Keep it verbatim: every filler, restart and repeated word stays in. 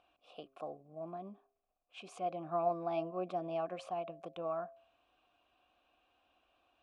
"Hateful woman," she said in her own language on the outer side of the door.